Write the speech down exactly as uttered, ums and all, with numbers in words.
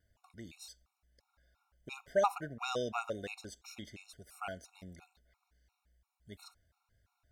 least. We profited well by the latest treaties with France and England. The